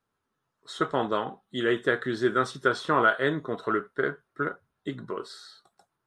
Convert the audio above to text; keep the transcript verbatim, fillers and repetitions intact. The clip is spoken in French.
Cependant, il a été accusé d'incitation à la haine contre le peuple Igbos.